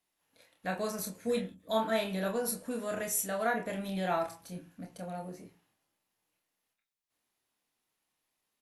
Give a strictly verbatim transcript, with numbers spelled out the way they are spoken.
La cosa su cui, o meglio, la cosa su cui vorresti lavorare per migliorarti, mettiamola così.